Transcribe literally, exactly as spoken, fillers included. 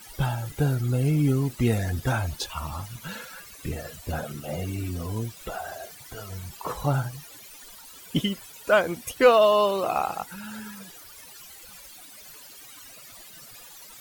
淡淡没有扁担长，扁担没有板凳宽，一担挑啊！